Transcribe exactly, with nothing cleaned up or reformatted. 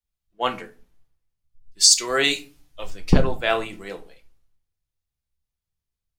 Wonder, the story of the Kettle Valley Railway.